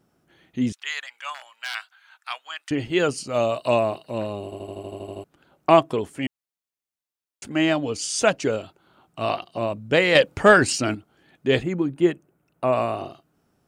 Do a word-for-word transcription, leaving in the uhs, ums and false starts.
He's dead and gone now. I went to his uh, uh, uh, uncle funeral. This man was such a, a, a bad person that he would get uh,